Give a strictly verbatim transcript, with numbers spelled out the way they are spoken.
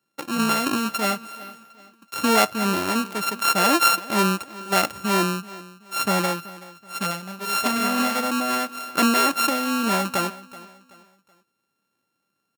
you might need to cue up your man for success and let him sort of shine a little bit more, a little more. I'm not saying, you know, don't